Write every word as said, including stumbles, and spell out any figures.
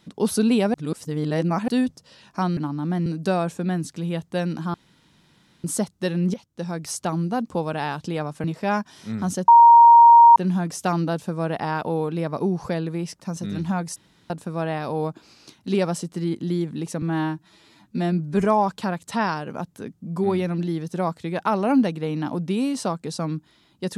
Och så lever Luftcivila Mahrez ut. Han är en annan men dör för mänskligheten. Han sätter en jättehög standard på vad det är att leva för människa. Mm. Han sätter en hög standard för vad det är att leva osjälviskt. Han sätter mm. en hög standard för vad det är att leva sitt liv liksom med, med en bra karaktär. Att gå mm. genom livet rakryggad. Alla de där grejerna. Och det är ju saker som jag tror